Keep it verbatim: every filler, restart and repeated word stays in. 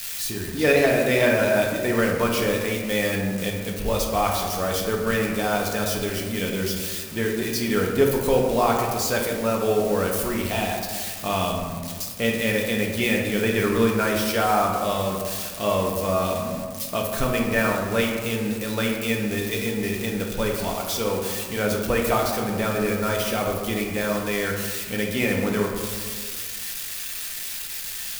series. Yeah, they had they had a, they ran a bunch of eight man and, and plus boxes, right? So they're bringing guys down. So there's you know there's there it's either a difficult block at the second level or a free hat. Um, and, and and again, you know, they did a really nice job of of um, of coming down late in late in the in the in the play clock. So you know, as the play clock's coming down, they did a nice job of getting down there. And again, when there were